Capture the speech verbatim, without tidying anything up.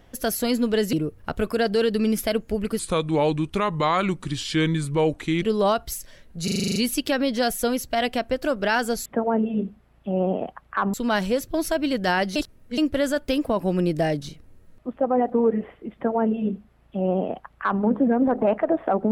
estações no Brasil. A procuradora do Ministério Público Estadual do Trabalho, Cristiane Sbalqueiro Lopes, disse que a mediação espera que a Petrobras assuma ali, é, a responsabilidade que a empresa tem com a comunidade. Os trabalhadores estão ali é, há muitos anos, há décadas, alguns